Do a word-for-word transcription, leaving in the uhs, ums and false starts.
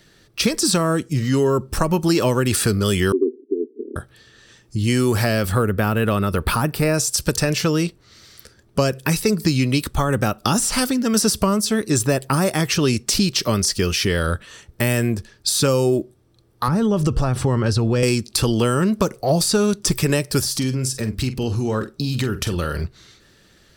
Chances are you're probably already familiar with Skillshare. You have heard about it on other podcasts, potentially. But I think the unique part about us having them as a sponsor is that I actually teach on Skillshare. And so I love the platform as a way to learn, but also to connect with students and people who are eager to learn.